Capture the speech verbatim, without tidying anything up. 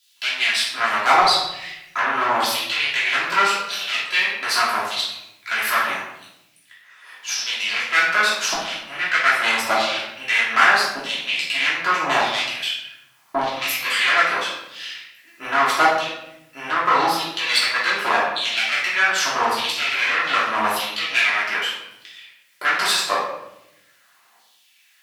Líneas prolongadas a unos ciento veinte kilómetros al norte de San Francisco, California. Sus veintidós plantas suponen una capacidad instalada de más de mil quinientos megavatios, o cinco gigavatios. No obstante, no produce toda esa potencia y en la práctica su producción está alrededor de los novecientos megavatios. ¿Cuánto es esto?